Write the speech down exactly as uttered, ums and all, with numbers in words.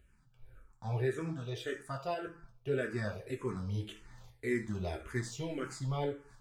en raison de l'échec fatal de la guerre économique et de la pression maximale